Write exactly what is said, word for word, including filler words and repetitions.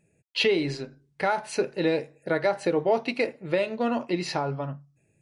Chase, Kaz e le ragazze robotiche vengono e li salvano.